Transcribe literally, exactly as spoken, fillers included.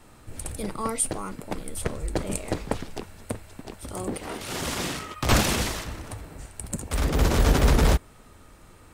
And our spawn point is over there. So, okay.